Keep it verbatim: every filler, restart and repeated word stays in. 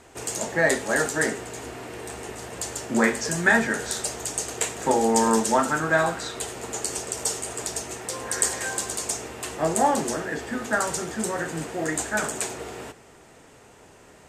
Okay, player three. Weights and measures. For one hundred, Alex? A long one is two thousand two hundred forty pounds.